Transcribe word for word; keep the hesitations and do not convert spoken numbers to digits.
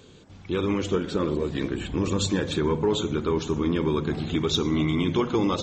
Я думаю, что, Александр Владимирович, нужно снять все вопросы для того, чтобы не было каких-либо сомнений не только у нас,